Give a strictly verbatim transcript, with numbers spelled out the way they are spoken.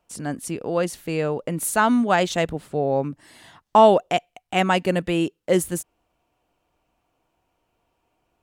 you always feel in some way, shape or form, oh, a- am I going to be, is this